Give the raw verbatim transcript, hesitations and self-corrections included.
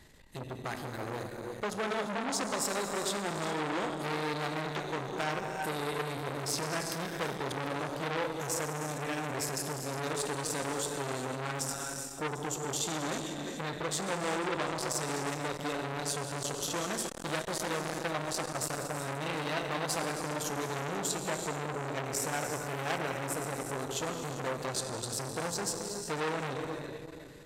en tu página web. Pues bueno, vamos a pasar al próximo módulo. Eh, lamento cortar eh, la información aquí, pero pues bueno, no quiero hacer muy grandes estos videos, quiero hacerlos eh, lo más cortos posible. En el próximo módulo vamos a seguir viendo aquí algunas otras opciones y ya posteriormente vamos a pasar con la media, vamos a ver cómo subir la música, cómo organizar o crear las listas de reproducción, entre otras cosas. Entonces, te veo en el